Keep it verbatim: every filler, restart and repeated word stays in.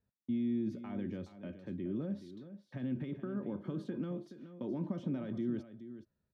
use either just a to-do list, pen and paper, or post-it notes. But one question that I do receive